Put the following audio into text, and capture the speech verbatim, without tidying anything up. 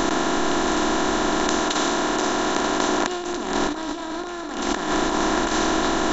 песня моя мамочка.